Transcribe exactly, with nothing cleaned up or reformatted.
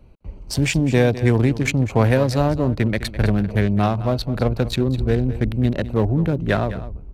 Zwischen der theoretischen Vorhersage und dem experimentellen Nachweis von Gravitationswellen vergingen etwa hundert Jahre.